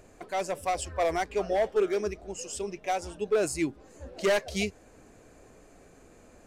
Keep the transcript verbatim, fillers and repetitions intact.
A Casa Fácil Paraná, que é o maior programa de construção de casas do Brasil, que é aqui